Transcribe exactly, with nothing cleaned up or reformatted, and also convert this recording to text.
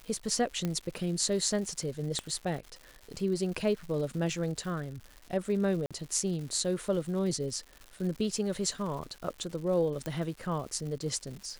His perceptions became so sensitive in this respect that he was incapable of measuring time. Every moment had seemed so full of noises, from the beating of his heart up to the roll of the heavy carts in the distance.